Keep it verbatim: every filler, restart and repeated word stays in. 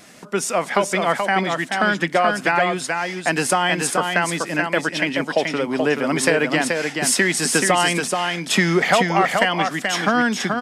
purpose of helping our families return to God's values and designs for families in an ever-changing culture that we live in. Let me say that again. The series is designed to help our families return to